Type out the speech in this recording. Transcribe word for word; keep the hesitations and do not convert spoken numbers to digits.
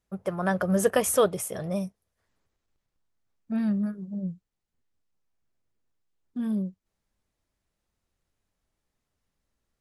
ってもなんか難しそうですよね。うんうんうん。うん。